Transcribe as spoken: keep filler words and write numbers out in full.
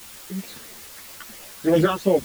There was also